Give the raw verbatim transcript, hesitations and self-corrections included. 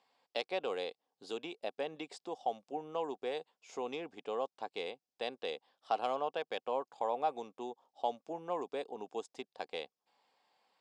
একেদৰে যদি এপেণ্ডিক্সটো সম্পূৰ্ণৰূপে শ্ৰোণীৰ ভিতৰত থাকে তেন্তে সাধাৰণতে পেটৰ ঠৰঙা গুণটো সম্পূৰ্ণৰূপে অনুপস্থিত থাকে।